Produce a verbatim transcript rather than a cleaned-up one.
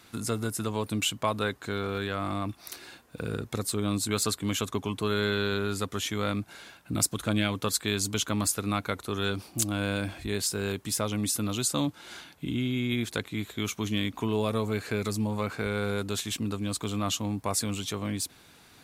zadecydował o tym przypadek. Ja pracując w Białostockim Ośrodku Kultury zaprosiłem na spotkanie autorskie Zbyszka Masternaka, który jest pisarzem i scenarzystą i w takich już później kuluarowych rozmowach doszliśmy do wniosku, że naszą pasją życiową jest